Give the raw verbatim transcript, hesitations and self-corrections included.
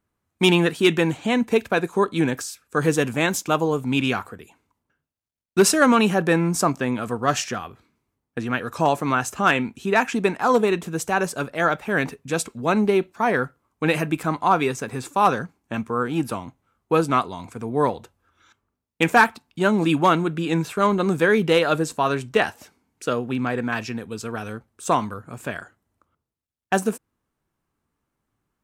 meaning that he had been handpicked by the court eunuchs for his advanced level of mediocrity. The ceremony had been something of a rush job. As you might recall from last time, he'd actually been elevated to the status of heir apparent just one day prior, when it had become obvious that his father, Emperor Yizong, was not long for the world. In fact, young Li Wen would be enthroned on the very day of his father's death, so we might imagine it was a rather somber affair. As the